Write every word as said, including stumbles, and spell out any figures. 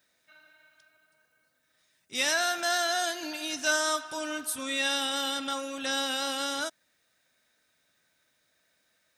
يا من إذا قلت يا مولاي